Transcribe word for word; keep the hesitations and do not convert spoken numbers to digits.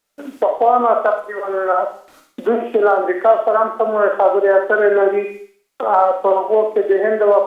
پخوانو تقریبا دوی چې له امریکا سره هم کومه خبرې اترې لري په هغو کې د هند